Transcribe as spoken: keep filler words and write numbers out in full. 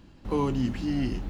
เออดิพี่